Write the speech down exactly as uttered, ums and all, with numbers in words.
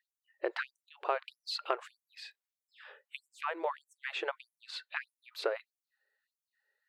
and Top Podcasts on Freebies. You can find more information about us at the website